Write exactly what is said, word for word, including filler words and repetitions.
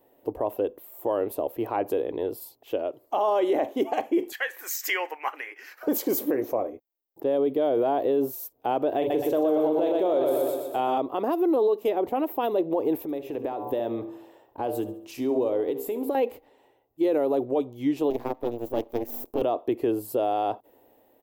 the Prophet for himself. He hides it in his shirt. Oh, yeah, yeah. He tries to steal the money. Which is pretty funny. There we go. That is Abbott and Costello on their Ghost. Um, I'm having a look here. I'm trying to find like more information about them as a duo. It seems like, you know, like what usually happens is like they split up because uh,